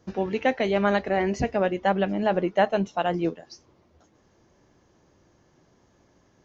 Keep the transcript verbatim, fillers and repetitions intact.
pública caiem en la creença que veritablement la veritat ens farà lliures.